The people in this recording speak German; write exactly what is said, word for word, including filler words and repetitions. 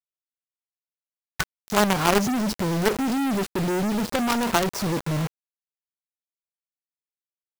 Seine Reisen inspirierten ihn, sich gelegentlich der Malerei zu widmen.